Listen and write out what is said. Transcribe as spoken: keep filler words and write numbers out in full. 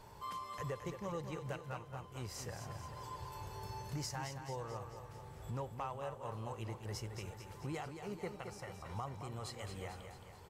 the technology of that ramp is uh, designed for uh, no power or no electricity. We are eighty percent mountainous area.